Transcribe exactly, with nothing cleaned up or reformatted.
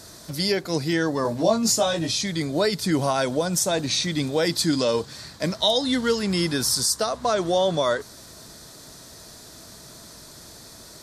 vehicle here where one side is shooting way too high, one side is shooting way too low, and all you really need is to stop by Walmart